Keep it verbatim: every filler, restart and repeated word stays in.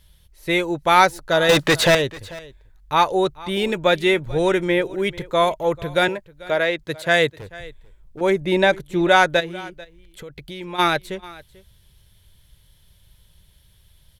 से उपास करैत छथि आ ओ तीन बजे भोरमे उठि कऽ औठगन करैत छथि, ओहि दिनक चूड़ा दही, छोटकी माछ